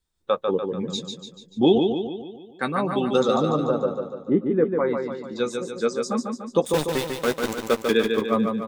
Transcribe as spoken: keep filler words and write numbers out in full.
Бул канал бул даже анда эки эле пайыз жазасам токсон пайыз берет турган